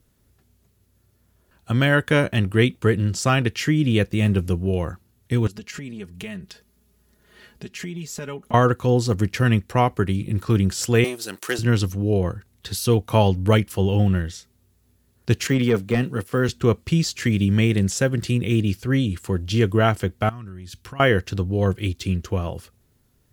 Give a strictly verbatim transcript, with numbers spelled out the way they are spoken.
America and Great Britain signed a treaty at the end of the war. It was the Treaty of Ghent. The treaty set out articles of returning property, including slaves and prisoners of war, to so-called rightful owners. The Treaty of Ghent refers to a peace treaty made in seventeen eighty-three for geographic boundaries prior to the War of eighteen twelve.